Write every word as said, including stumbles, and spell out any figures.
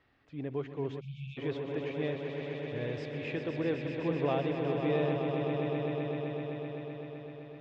nebo školství, že skutečně spíše to bude výkon vlády v době